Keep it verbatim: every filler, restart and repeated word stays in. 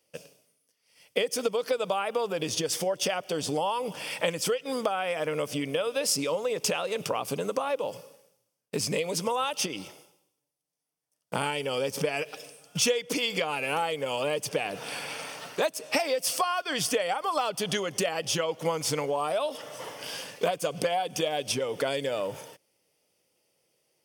It's the book of the Bible that is just four chapters long, and it's written by, I don't know if you know this, the only Italian prophet in the Bible. His name was Malachi. I know, that's bad. J P got it. I know, that's bad. That's hey, it's Father's Day. I'm allowed to do a dad joke once in a while. That's a bad dad joke, I know.